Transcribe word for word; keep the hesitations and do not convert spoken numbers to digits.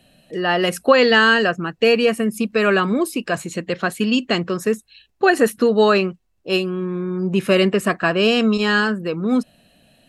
la, la escuela, las materias en sí, pero la música sí se te facilita. Entonces, pues estuvo en, en diferentes academias de música,